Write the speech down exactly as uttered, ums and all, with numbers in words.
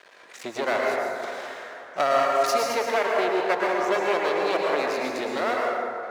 Федерация. Все те карты, по которым замена не произведена,